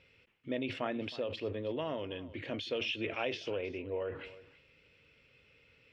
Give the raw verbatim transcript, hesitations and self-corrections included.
many find themselves living alone and become socially isolating or